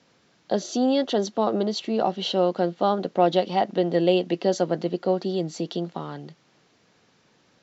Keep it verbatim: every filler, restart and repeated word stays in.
A senior Transport Ministry official confirmed the project had been delayed because of A difficulty in seeking fund